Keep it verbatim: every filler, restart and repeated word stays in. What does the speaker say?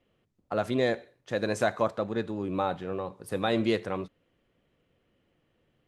Alla fine, cioè, te ne sei accorta pure tu, immagino, no? Se vai in Vietnam,